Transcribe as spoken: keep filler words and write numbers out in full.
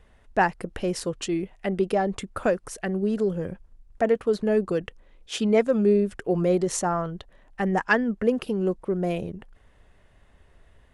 back a pace or two and began to coax and wheedle her, but it was no good. She never moved or made a sound, and the unblinking look remained.